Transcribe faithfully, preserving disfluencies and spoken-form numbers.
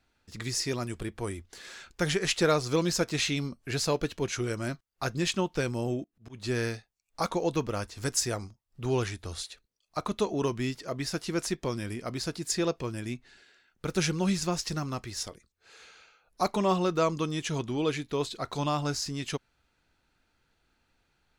k vysielaniu pripojí. Takže ešte raz veľmi sa teším, že sa opäť počujeme a dnešnou témou bude ako odobrať veciam dôležitosť. Ako to urobiť, aby sa ti veci plnili, aby sa ti ciele plnili, pretože mnohí z vás ste nám napísali. Ako náhle dám do niečoho dôležitosť, ako náhle si niečo